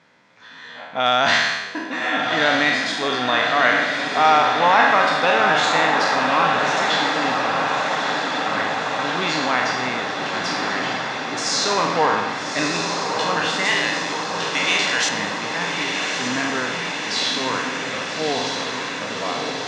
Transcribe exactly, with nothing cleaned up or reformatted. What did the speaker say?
Uh, you know, Max explosion light. All right. Uh, well, I thought to better understand what's going on, this is actually really important. Right. The reason why today is the transfiguration. It's so important, and we to understand it, to understand it, we have to remember the story, the whole story of the Bible.